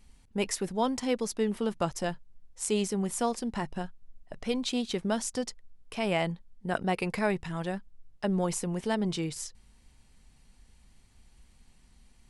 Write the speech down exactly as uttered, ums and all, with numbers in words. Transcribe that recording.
Mix with one tablespoonful of butter, season with salt and pepper, a pinch each of mustard, cayenne, nutmeg and curry powder, and moisten with lemon juice.